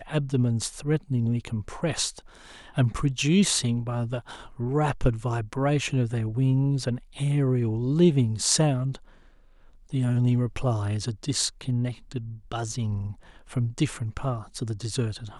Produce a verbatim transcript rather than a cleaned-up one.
abdomens threateningly compressed and producing by the rapid vibration of their wings an aerial living sound, the only reply is a disconnected buzzing from different parts of the deserted